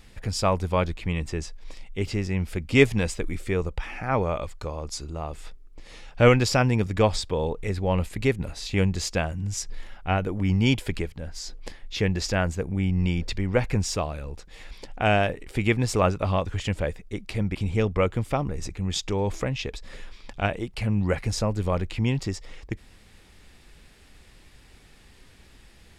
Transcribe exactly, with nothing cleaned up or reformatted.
reconcile divided communities. It is in forgiveness that we feel the power of God's love. Her understanding of the gospel is one of forgiveness. She understands uh, that we need forgiveness. She understands that we need to be reconciled. Uh, forgiveness lies at the heart of the Christian faith. It can, be, can heal broken families. It can restore friendships. Uh, it can reconcile divided communities. The